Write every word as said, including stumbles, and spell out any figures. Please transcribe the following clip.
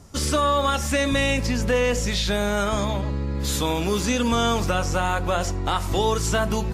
São as sementes desse chão, somos irmãos das águas, a força do